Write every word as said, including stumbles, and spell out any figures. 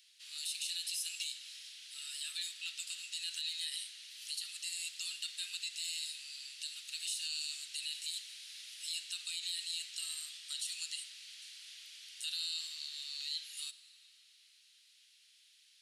शिक्षणाची संधी यावेळी उपलब्ध करून देण्यात आलेली आहे. त्याच्यामध्ये दोन टप्प्यामध्ये ते त्यांना प्रवेश देण्यात येईल, इयत्ता पहिली आणि इयत्ता पाचवीमध्ये. तर